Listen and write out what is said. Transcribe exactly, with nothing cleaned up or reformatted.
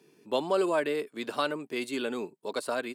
బొమ్మలు వాడే విధానం పేజీలను ఒకసారి